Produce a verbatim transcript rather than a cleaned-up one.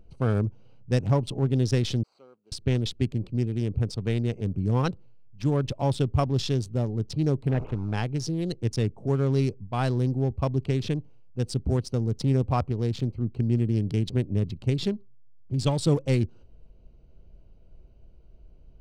firm that helps organizations serve the Spanish-speaking community in Pennsylvania and beyond. George also publishes the Latino Connection magazine. It's a quarterly bilingual publication that supports the Latino population through community engagement and education. He's also a